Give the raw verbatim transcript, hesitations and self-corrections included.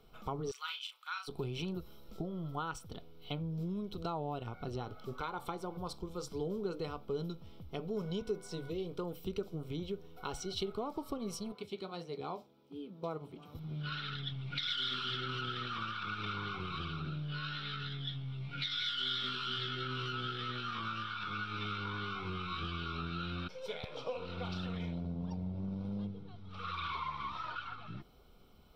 Power Slide, no caso, corrigindo, com um Astra. É muito da hora, rapaziada. O cara faz algumas curvas longas derrapando, é bonito de se ver, então fica com o vídeo, assiste ele, coloca o fonezinho que fica mais legal e bora pro vídeo.